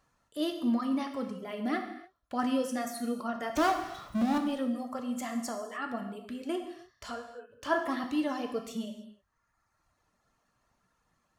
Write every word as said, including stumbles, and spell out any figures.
एक महिनाको ढिलाइमा परियोजना सुरु गर्दा त म मेरो नोकरी जान्छ होला भन्ने पिरले थरथर काँपिरहेको थिएँ।